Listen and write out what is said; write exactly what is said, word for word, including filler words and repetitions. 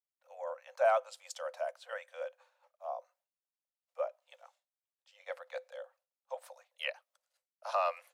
or in Dialga's V-Star attack is very good. Um, but, you know, do you ever get there? Hopefully. Yeah. Um,